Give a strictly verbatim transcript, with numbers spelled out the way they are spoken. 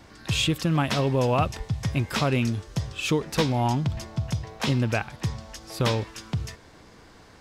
shifting my elbow up and cutting short to long in the back. So